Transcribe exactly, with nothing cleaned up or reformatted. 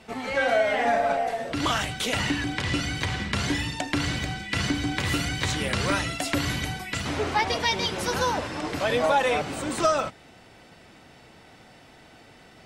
My cat. Yeah, right. Fighting, fighting, 速速 ！Fighting, fighting, 速速！